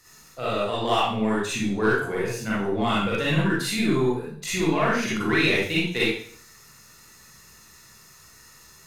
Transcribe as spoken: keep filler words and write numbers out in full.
uh, a lot more to work with, number one. But then number two, to a large degree, I think they